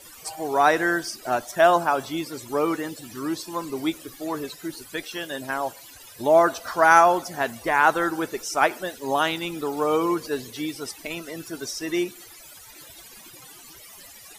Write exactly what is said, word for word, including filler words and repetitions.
Gospel writers uh, tell how Jesus rode into Jerusalem the week before his crucifixion and how large crowds had gathered with excitement lining the roads as Jesus came into the city.